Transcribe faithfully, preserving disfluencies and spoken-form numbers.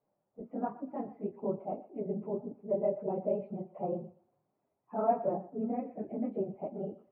The somatosensory cortex is important for the localization of pain. However, we know from imaging techniques